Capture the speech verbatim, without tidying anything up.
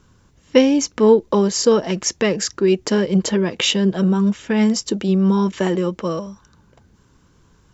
Facebook also expects greater interaction among friends to be more valuable